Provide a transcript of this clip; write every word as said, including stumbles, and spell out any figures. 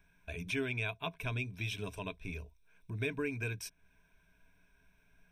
during our upcoming Visionathon appeal, remembering that it's